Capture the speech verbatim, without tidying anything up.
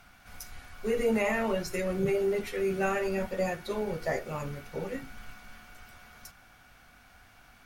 Within hours there were men literally lining up at our door, Dateline reported.